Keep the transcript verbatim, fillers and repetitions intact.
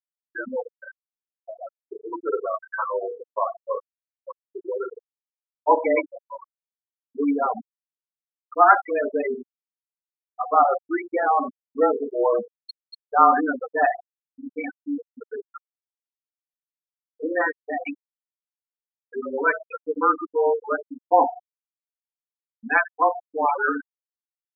demo that. Uh, a little bit about how the process works. Okay. We, um, Clark has a, about a three gallon reservoir down in the back. You can't see it in the picture. In that tank, there's an electric submersible electric pump. And that pumps water